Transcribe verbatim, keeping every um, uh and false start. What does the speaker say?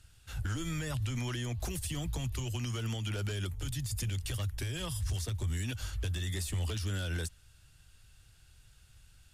Le maire de Mauléon confiant quant au renouvellement du label Petite Cité de caractère pour sa commune. La délégation régionale